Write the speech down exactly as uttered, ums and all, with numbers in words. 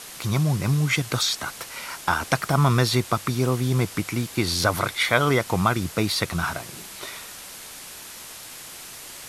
k němu nemůže dostat. A tak tam mezi papírovými pytlíky zavrčel jako malý pejsek na hraní.